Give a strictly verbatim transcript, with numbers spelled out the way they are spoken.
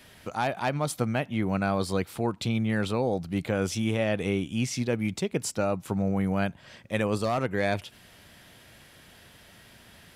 I, I must have met you when I was like fourteen years old, because he had a E C W ticket stub from when we went, and it was autographed.